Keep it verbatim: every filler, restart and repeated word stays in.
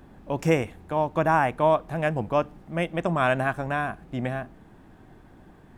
โอเคก็ก็ได้ก็ถ้างั้นผมก็ไม่ไม่ต้องมาแล้วนะฮะครั้งหน้าดีไหมฮะ